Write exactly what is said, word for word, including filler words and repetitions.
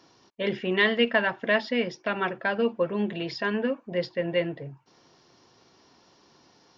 El final de cada frase está marcado por un glissando descendente.